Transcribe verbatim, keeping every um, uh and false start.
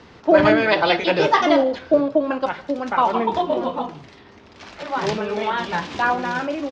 ไม่ไม่ไม่อะไรกระเดิดพุงพุงมันกับพุงมันป่องมันรู้มันรู้มากนะเดานะไม่ได้รู้